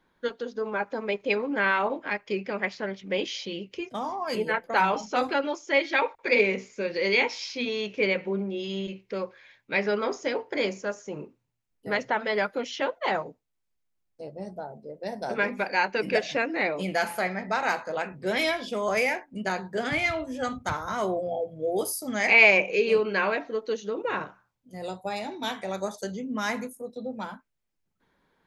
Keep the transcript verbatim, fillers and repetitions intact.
Frutos do Mar também tem o Nau, aqui, que é um restaurante bem chique, Olha, em Natal, só que pronto. eu não sei já o preço. Ele é chique, ele é bonito, mas eu não sei o preço, assim. Mas É, tá melhor que o Chanel. é verdade, é É verdade. mais barato que o Ainda, Chanel. ainda sai mais barato. Ela ganha a joia, ainda ganha o jantar ou um almoço, né? É, e o Nau é Frutos do Mar. Ela vai amar, que ela gosta demais de fruto do mar.